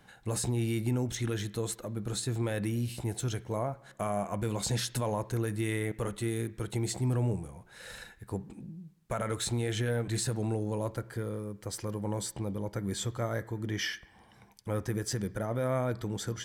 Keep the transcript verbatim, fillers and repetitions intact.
vlastně jedinou příležitost, aby prostě v médiích něco řekla a aby vlastně štvala ty lidi proti, proti místním Romům. Jo. Jako paradoxně je, že když se omlouvala, tak ta sledovanost nebyla tak vysoká, jako když ty věci vyprávěla, k tomu se určitě